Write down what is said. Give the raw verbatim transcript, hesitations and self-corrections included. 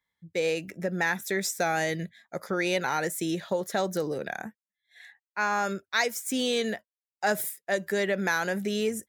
big, The Master's Son, A Korean Odyssey, Hotel de Luna. Um, I've seen a, f- a good amount of these,